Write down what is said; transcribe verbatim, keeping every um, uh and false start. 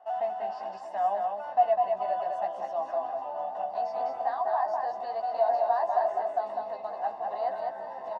Feita a inscrição para aprender a dançar kizomba. A inscrição basta vir aqui ao espaço, a Associação de Luta contra a Pobreza.